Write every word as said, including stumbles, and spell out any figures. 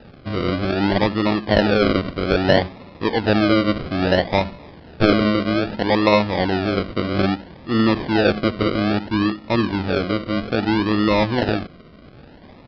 أن رجلا قال يا رسول الله أضلوا بالسواقة؟ قال النبي صلى الله عليه وسلم إن السواقة أمتي الجهاد في سبيل الله.